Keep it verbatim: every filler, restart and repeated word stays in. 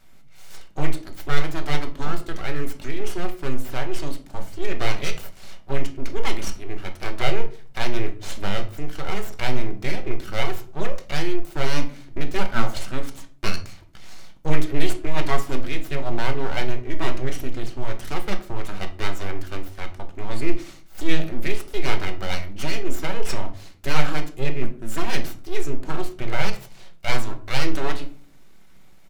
Und zwar hat er da gepostet einen Screenshot von Sanchos Profil bei X und drüber geschrieben hat er dann einen schwarzen Kreis, einen gelben Kreis und einen Pfeil mit der Aufschrift Back. Und nicht nur, dass Fabrizio Romano eine überdurchschnittlich hohe Trefferquote hat bei seinen Transferprognosen, viel wichtiger dabei, Jadon Sancho, der hat eben selbst diesen Post geliked, also eindeutig